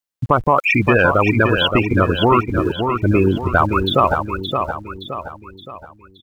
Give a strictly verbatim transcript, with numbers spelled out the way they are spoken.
If I thought she did, I would never speak another word to you. I mean, without myself.